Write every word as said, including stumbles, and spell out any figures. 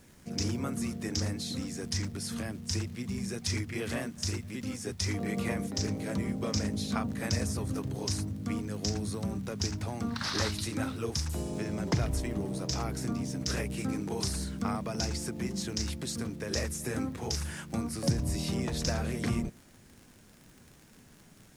Niemand sieht den Mensch, dieser Typ ist fremd. Seht, wie dieser Typ hier rennt, seht, wie dieser Typ hier kämpft. Bin kein Übermensch, hab kein S auf der Brust. Wie eine Rose unter Beton, leucht sie nach Luft. Will mein Platz wie Rosa Parks in diesem dreckigen Bus. Aber leichte Bitch und ich bestimmt der Letzte im Puff. Und so sitz ich hier, starre jeden